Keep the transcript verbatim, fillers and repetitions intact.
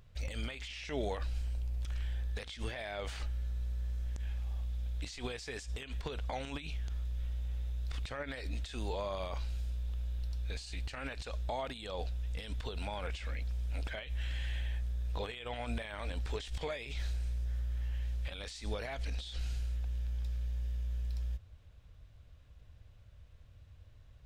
and make sure that you have, you see where it says input only, turn that into uh let's see, turn that to audio input monitoring. Okay, go ahead on down and push play, and let's see what happens.